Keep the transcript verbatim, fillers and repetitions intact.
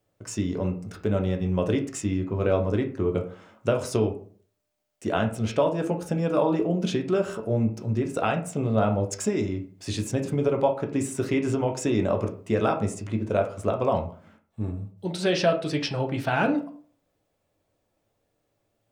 und ich bin noch nie in Madrid gewesen, Real Madrid schauen. Und einfach so, die einzelnen Stadien funktionieren alle unterschiedlich und, und jedes Einzelne einmal zu sehen. Es ist jetzt nicht für mich eine Bucketlist, sich jedes Mal gesehen, aber die Erlebnisse, die bleiben dir einfach ein Leben lang. Hm. Und du sagst auch, du bist ein Hobby-Fan.